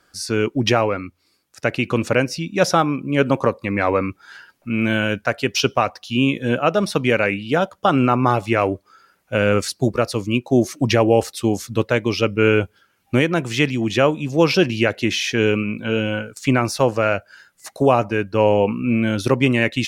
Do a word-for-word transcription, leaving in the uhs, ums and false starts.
z udziałem w takiej konferencji. Ja sam niejednokrotnie miałem takie przypadki. Adam Sobieraj, jak pan namawiał współpracowników, udziałowców do tego, żeby no jednak wzięli udział i włożyli jakieś finansowe wkłady do zrobienia jakiejś